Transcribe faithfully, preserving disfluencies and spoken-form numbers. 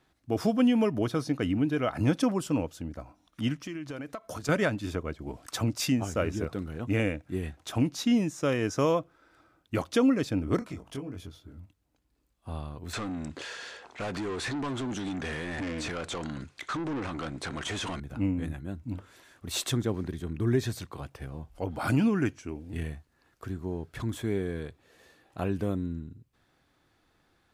뭐 후보님을 모셨으니까 이 문제를 안 여쭤볼 수는 없습니다. 일주일 전에 딱 그 자리에 앉으셔가지고 정치인사에서. 아, 여기였던가요? 예. 예. 정치인사에서 역정을 내셨는데 왜 이렇게 역정을 내셨어요? 아, 우선 라디오 생방송 중인데 네. 제가 좀 흥분을 한 건 정말 죄송합니다. 음. 왜냐하면 음. 우리 시청자분들이 좀 놀라셨을 것 같아요. 어, 많이 놀랬죠. 예. 그리고 평소에 알던